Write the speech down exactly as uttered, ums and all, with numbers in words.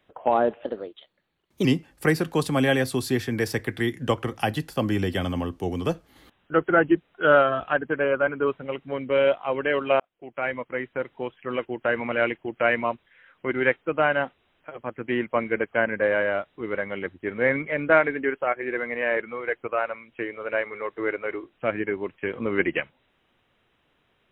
required for the region. ഇനി Fraser cost Malayali അസോസിയേഷന്റെ secretary doctor Ajith തമ്പിയിലേക്കാണ് നമ്മൾ പോകുന്നത്. ഡോക്ടർ അജിത്, അടുത്തിടെ ഏതാനും ദിവസങ്ങൾക്ക് മുൻപ് അവിടെയുള്ള കൂട്ടായ്മ, ഫ്രേസർ കോസ്റ്റിലുള്ള കൂട്ടായ്മ, മലയാളി കൂട്ടായ്മ ഒരു രക്തദാന പദ്ധതിയിൽ പങ്കെടുക്കാനിടയായ വിവരങ്ങൾ ലഭിച്ചിരുന്നു. എന്താണ് ഇതിന്റെ ഒരു സാഹചര്യം? എങ്ങനെയായിരുന്നു രക്തദാനം ചെയ്യുന്നതിനായി മുന്നോട്ട് വരുന്ന ഒരു സാഹചര്യത്തെ കുറിച്ച് ഒന്ന് വിവരിക്കാം.